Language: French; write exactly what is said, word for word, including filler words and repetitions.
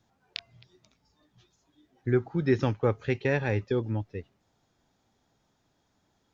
Le coût des emplois précaires a été augmenté.